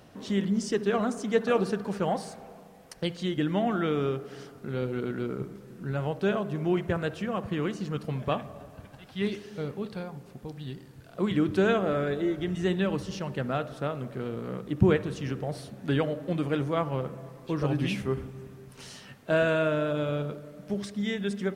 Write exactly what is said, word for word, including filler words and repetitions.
qui est l'initiateur, l'instigateur de cette conférence, et qui est également le, le, le, l'inventeur du mot hypernature, a priori, si je ne me trompe pas. Et qui est euh, auteur, il ne faut pas oublier. Ah oui, il est auteur euh, et game designer aussi chez Ankama, tout ça, donc, euh, et poète aussi, je pense. D'ailleurs, on, on devrait le voir euh, aujourd'hui. Du cheveu. Euh, pour ce qui est de ce qui va